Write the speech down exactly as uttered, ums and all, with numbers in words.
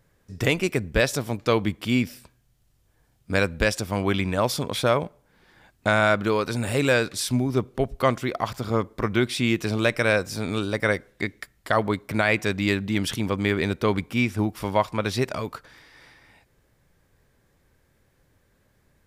denk ik het beste van Toby Keith met het beste van Willie Nelson of zo. Uh, ik bedoel, het is een hele smooth pop-country-achtige productie. Het is een lekkere, het is een lekkere cowboy-knijter die je, die je misschien wat meer in de Toby Keith-hoek verwacht. Maar er zit ook...